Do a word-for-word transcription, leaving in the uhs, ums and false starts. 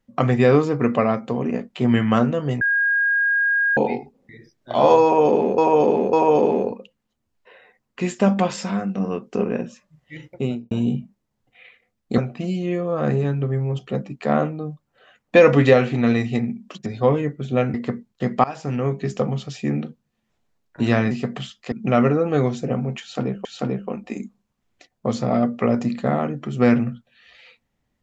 a mediados de preparatoria que me manda men oh, Meses. Ah, oh, oh, oh, ¿qué está pasando, doctor? Y así. Y, y, y un tío, ahí anduvimos platicando. Pero pues ya al final le dije, pues te dijo, oye, pues la, ¿qué, qué pasa, no? ¿Qué estamos haciendo? Y ya ajá. le dije, pues que la verdad me gustaría mucho salir, salir contigo. O sea, platicar y pues vernos.